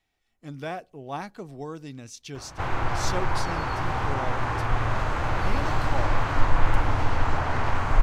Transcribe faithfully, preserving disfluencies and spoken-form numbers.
And that lack of worthiness just soaks in deeper all the time. And a call.